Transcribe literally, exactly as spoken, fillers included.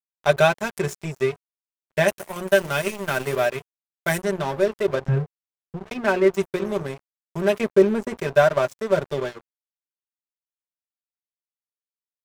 Agatha Christie J death on the Nile नाले वारे पंहिंजे नॉवेल ते ॿधल हुन ई नाले जी फ़िल्म में हुन खे फ़िल्म जे किरदार वास्ते वरितो वियो।